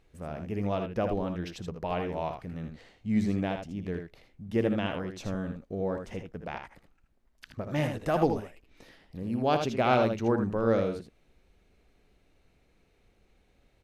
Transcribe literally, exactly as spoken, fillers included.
uh, getting a lot of double unders to the body lock, and then using that to either get a mat return or take the back. But man, the double leg, you know, you watch a guy like Jordan Burroughs,